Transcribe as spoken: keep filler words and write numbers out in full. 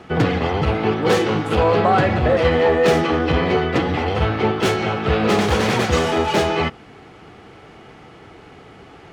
waiting for my pay.